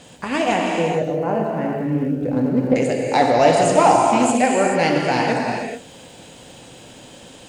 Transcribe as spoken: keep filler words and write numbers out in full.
I actually get a lot of time for me on the weekdays. I realized as well. He's at work nine to five.